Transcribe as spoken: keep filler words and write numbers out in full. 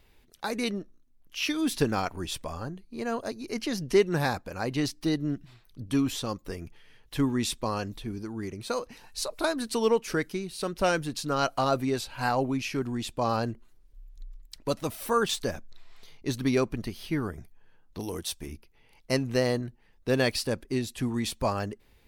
I didn't choose to not respond. You know, it just didn't happen. I just didn't do something to respond to the reading. So sometimes it's a little tricky. Sometimes it's not obvious how we should respond. But the first step is to be open to hearing the Lord speak. And then the next step is to respond